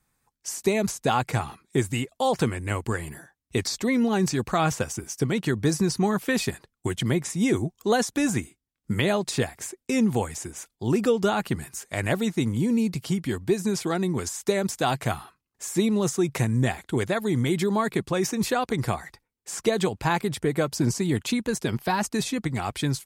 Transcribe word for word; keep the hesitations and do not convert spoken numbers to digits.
Stamps dot com is the ultimate no-brainer. It streamlines your processes to make your business more efficient, which makes you less busy. Mail checks, invoices, legal documents, and everything you need to keep your business running with Stamps dot com. Seamlessly connect with every major marketplace and shopping cart. Schedule package pickups and see your cheapest and fastest shipping options